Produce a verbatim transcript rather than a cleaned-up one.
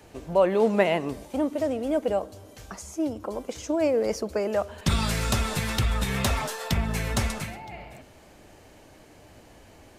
volumen. Tiene un pelo divino, pero así, como que llueve su pelo.